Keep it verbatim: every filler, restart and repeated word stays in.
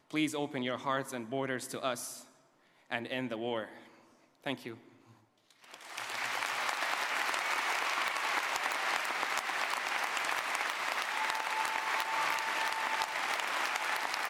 Please open your hearts and borders to us and end the war. Thank you.